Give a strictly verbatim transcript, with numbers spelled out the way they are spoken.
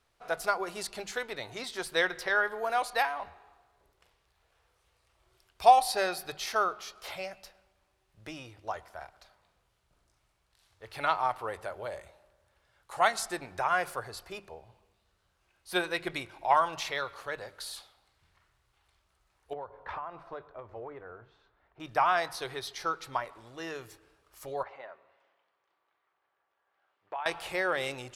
That's not what he's contributing. He's just there to tear everyone else down. Paul says the church can't be like that. It cannot operate that way. Christ didn't die for his people so that they could be armchair critics or conflict avoiders. He died so his church might live for him by carrying each